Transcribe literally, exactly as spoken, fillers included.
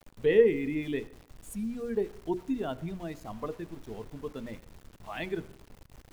bay ഏരിയയിലെ സിഇഒയുടെ ഒത്തിരി അധികമായ ശമ്പളത്തെക്കുറിച്ച് ഓർക്കുമ്പോൾ തന്നെ ഭയങ്കര